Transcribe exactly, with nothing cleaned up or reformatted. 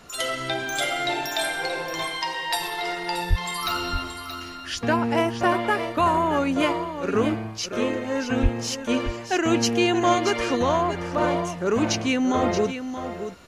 Что это такое? Ручки, ручки, ручки могут хлопать, ручки могут